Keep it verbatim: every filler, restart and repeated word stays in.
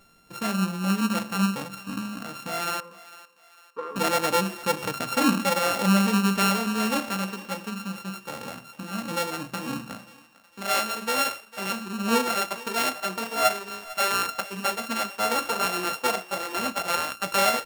O sea, es muy importante. O sea, ya lo veréis qué hacemos, pero hemos invitado luego para que cuenten sus historias, ¿no? En el lanzamiento. Muy agradecida, antes de al final de su mercado, por la mejor, por lo menos para